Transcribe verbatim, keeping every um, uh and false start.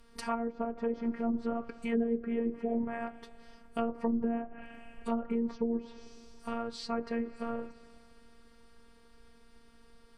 Tire citation comes up in A P A format. Uh, from that uh, in-source uh, citation. Uh,